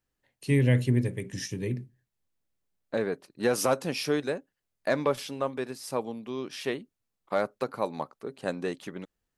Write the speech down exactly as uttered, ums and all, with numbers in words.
Ki rakibi de pek güçlü değil. Evet. Ya zaten şöyle en başından beri savunduğu şey hayatta kalmaktı. Kendi ekibini